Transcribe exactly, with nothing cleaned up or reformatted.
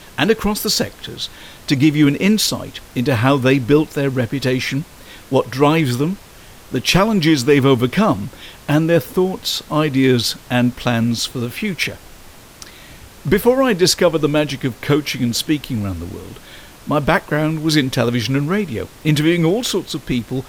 and across the sectors to give you an insight into how they built their reputation, what drives them, the challenges they've overcome, and their thoughts, ideas, and plans for the future. Before I discovered the magic of coaching and speaking around the world, my background was in television and radio, interviewing all sorts of people